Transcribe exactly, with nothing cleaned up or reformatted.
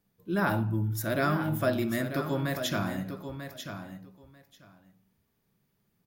L'album sarà un fallimento commerciale.